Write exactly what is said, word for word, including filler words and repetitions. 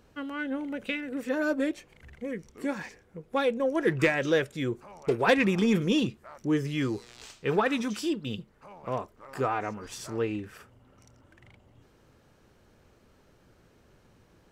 I know, mechanical. Shut up, bitch. Oh, God. Why? No wonder Dad left you. But why did he leave me with you? And why did you keep me? Oh, God, I'm her slave.